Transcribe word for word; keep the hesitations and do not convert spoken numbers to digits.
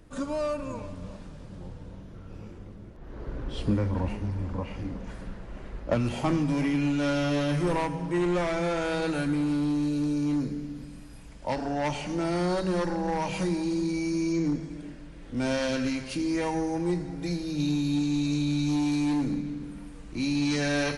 بسم الله الرحمن الرحيم الحمد لله رب العالمين الرحمن الرحيم مالك يوم الدين إياك